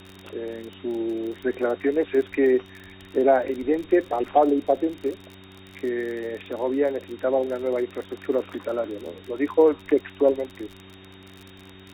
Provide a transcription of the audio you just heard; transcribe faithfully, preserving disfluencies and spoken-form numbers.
en sus declaraciones es que era evidente, palpable y patente que Segovia necesitaba una nueva infraestructura hospitalaria, ¿no? Lo dijo textualmente.